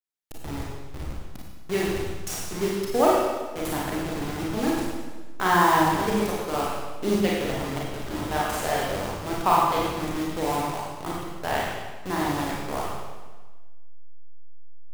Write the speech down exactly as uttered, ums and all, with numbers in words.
Pour is not going to be an implement. Um, det finns också intellektuella hemligheter som man löser och man pratar liksom på man tittar närmare på